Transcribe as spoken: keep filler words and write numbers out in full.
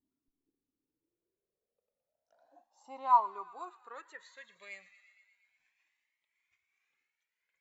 сериал любовь против судьбы.